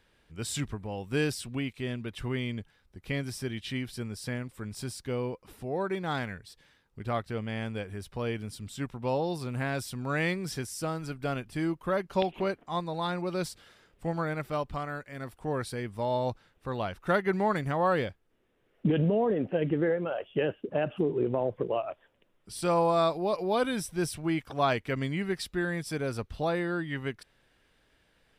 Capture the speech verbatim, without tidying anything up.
The Super Bowl this weekend between the Kansas City Chiefs and the San Francisco forty-niners. We talked to a man that has played in some Super Bowls and has some rings. His sons have done it too. Craig Colquitt on the line with us, former N F L punter and, of course, a Vol for life. Craig, good morning. How are you? Good morning. Thank you very much. Yes, absolutely, a Vol for life. So uh, what what is this week like? I mean, you've experienced it as a player. You've ex-